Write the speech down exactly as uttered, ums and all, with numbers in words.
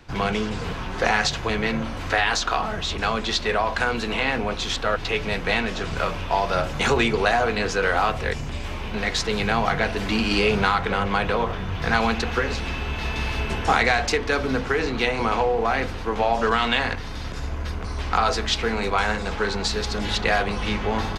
Money, fast women, fast cars, you know, it just, it all comes in hand once you start taking advantage of, of all the illegal avenues that are out there. The next thing you know, I got the D E A knocking on my door, and I went to prison. I got tipped up in the prison gang. My whole life revolved around that. I was extremely violent in the prison system, stabbing people.